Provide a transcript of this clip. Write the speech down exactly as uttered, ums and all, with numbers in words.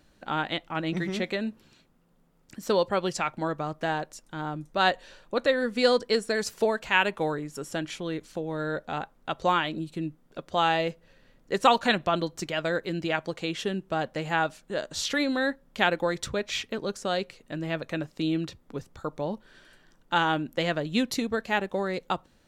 uh, on Angry mm-hmm. Chicken. So we'll probably talk more about that. Um, but what they revealed is there's four categories essentially for uh, applying. You can apply, it's all kind of bundled together in the application, but they have a streamer category, Twitch, it looks like, and they have it kind of themed with purple. Um, they have a YouTuber category, a